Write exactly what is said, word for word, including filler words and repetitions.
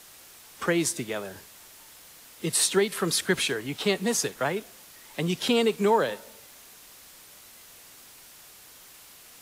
prays together. It's straight from Scripture. You can't miss it, right? And you can't ignore it.